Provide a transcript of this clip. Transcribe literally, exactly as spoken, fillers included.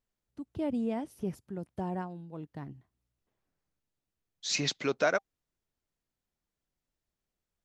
¿Tú qué harías si explotara un volcán? Si explotara,